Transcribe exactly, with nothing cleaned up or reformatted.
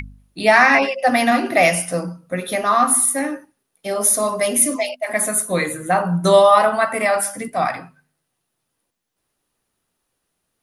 E ai, também não empresto, porque nossa, eu sou bem ciumenta com essas coisas. Adoro material de escritório.